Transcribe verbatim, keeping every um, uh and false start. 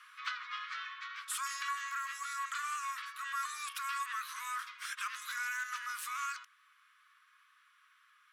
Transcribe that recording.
Soy un hombre muy honrado, que me gusta lo mejor. Las mujeres no me faltan.